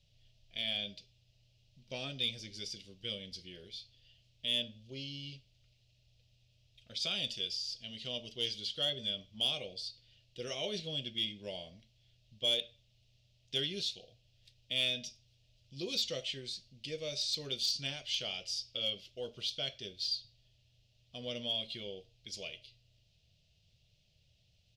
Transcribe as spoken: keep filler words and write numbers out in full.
And bonding has existed for billions of years. And we are scientists, and we come up with ways of describing them, models, that are always going to be wrong, but they're useful. And Lewis structures give us sort of snapshots of, or perspectives on what a molecule is like.